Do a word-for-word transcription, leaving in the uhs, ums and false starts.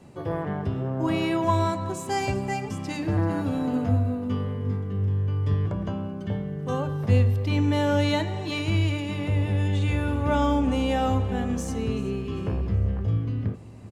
We want the same things too. For fifty million years you roam the open sea.